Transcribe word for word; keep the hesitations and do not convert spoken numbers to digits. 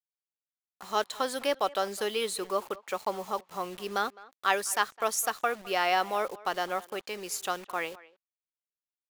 হঠযোগে পতঞ্জলীৰ যোগসূত্ৰসমূহক ভংগিমা আৰু শ্বাস প্ৰশ্বাসৰ ব্যায়ামৰ উপাদানৰ সৈতে মিশ্ৰণ কৰে।